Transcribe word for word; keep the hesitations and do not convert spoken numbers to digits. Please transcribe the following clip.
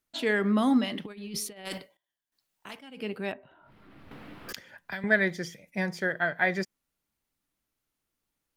your moment where you said, "I gotta get a grip"? I'm gonna just answer I I just